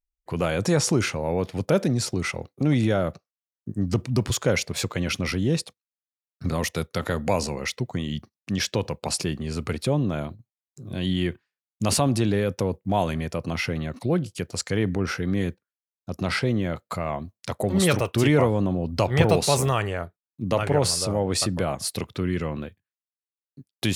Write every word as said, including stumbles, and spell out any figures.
Куда? Это я слышал, а вот, вот это не слышал. Ну, и я допускаю, что все, конечно же, есть. Потому что это такая базовая штука, и не что-то последнее изобретенное. И на самом деле это вот мало имеет отношение к логике, это скорее больше имеет отношение к такому метод, структурированному типа. допросу. Метод познания. Допрос наверное, самого да, себя такой. Структурированный. То есть